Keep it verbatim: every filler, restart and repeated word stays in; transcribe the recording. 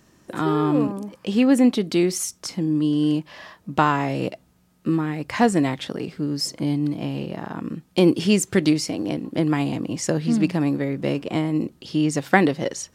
Um, he was introduced to me by my cousin, actually, who's in a, um, in, he's producing in, in Miami. So he's mm. becoming very big, and he's a friend of his.